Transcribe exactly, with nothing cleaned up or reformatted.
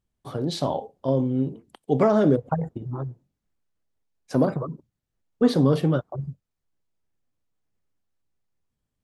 很少。嗯，我不知道他有没有拍其他的什么什么，为什么要去曼谷？